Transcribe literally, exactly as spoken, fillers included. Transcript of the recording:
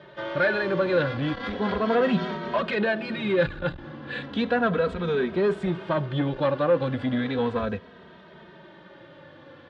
Rider ini depan kita di tikungan pertama kali ini. Oke, dan ini ya. Kita nabrak seru tadi. Kayak si Fabio Quartararo kalau di video ini kalau salah deh.